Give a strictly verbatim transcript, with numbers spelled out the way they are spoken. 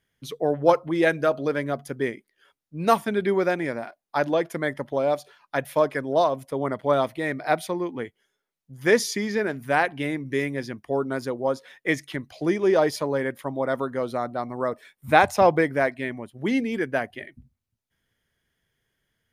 or what we end up living up to be. Nothing to do with any of that. I'd like to make the playoffs. I'd fucking love to win a playoff game. Absolutely. This season and that game being as important as it was is completely isolated from whatever goes on down the road. That's how big that game was. We needed that game.